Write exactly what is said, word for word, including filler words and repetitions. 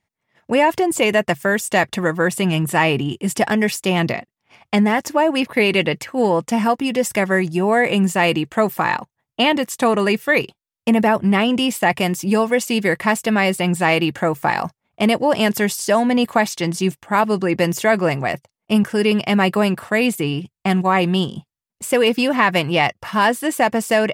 We often say that the first step to reversing anxiety is to understand it, and that's why we've created a tool to help you discover your anxiety profile, and it's totally free. In about ninety seconds, you'll receive your customized anxiety profile, and it will answer so many questions you've probably been struggling with, including, am I going crazy, and why me? So if you haven't yet, pause this episode